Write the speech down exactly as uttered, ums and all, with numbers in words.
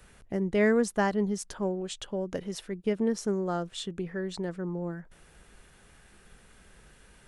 And there was that in his tone which told that his forgiveness and love should be hers nevermore.